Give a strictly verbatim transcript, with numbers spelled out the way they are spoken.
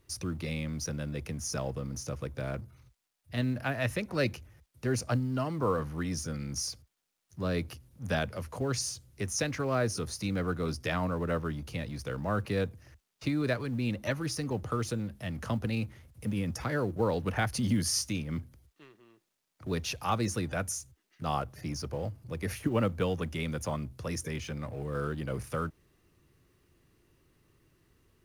through games, and then they can sell them and stuff like that. And I, I think like there's a number of reasons like that. Of course, it's centralized, so if Steam ever goes down or whatever, you can't use their market. Two, that would mean every single person and company in the entire world would have to use Steam, mm-hmm. which obviously that's not feasible. Like if you want to build a game that's on PlayStation or, you know, third